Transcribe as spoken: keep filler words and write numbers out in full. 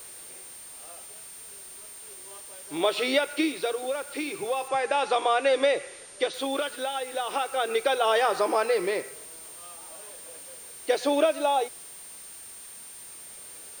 मशीयत की जरूरत थी, हुआ पैदा जमाने में कि सूरज ला इलाहा का निकल आया जमाने में, कि सूरज ला